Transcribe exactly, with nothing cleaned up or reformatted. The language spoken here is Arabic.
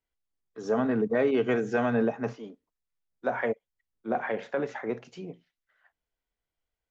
الزمن اللي جاي غير الزمن اللي احنا فيه. لا هي... لا هيختلف حاجات كتير.